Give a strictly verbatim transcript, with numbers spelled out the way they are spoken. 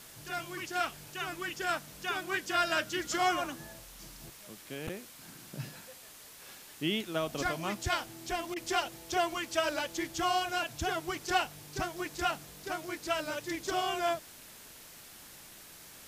Ok. Y la otra toma. La chichona, changuicha, changuicha, changuicha, la chichona.